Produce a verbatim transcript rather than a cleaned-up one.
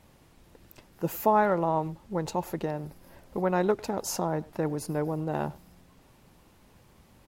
The fire alarm went off again, but when I looked outside, there was no one there.